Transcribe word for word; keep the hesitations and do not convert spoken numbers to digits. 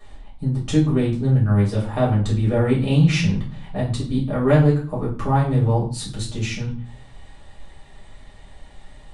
in the two great luminaries of heaven to be very ancient and to be a relic of a primeval superstition